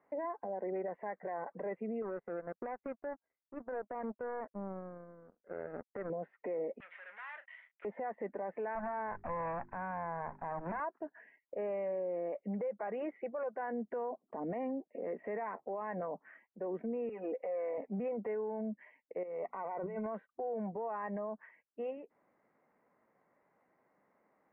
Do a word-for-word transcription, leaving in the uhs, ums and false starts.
a la Ribeira Sacra recibiu ese beneplácito e, por tanto, mm, eh, temos que informar que xa se traslada eh, a, a U N A P eh, de París e, por lo tanto, tamén eh, será o ano dos mil vinte e un, eh, agardemos un bo ano e